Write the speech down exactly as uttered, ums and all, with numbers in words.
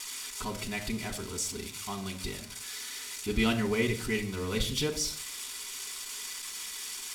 called Connecting Effortlessly on LinkedIn. You'll be on your way to creating the relationships,